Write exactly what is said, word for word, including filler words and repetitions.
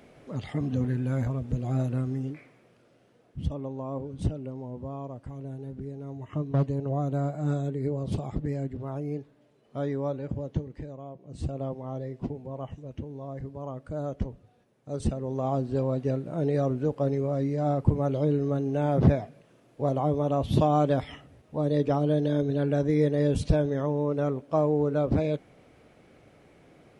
الحمد لله رب العالمين، صلى الله وسلم وبارك على نبينا محمد وعلى آله وصحبه أجمعين. أيها الإخوة الكرام، السلام عليكم ورحمة الله وبركاته. أسأل الله عز وجل أن يرزقني وإياكم العلم النافع والعمل الصالح، وأن يجعلنا من الذين يستمعون القول فيتبعون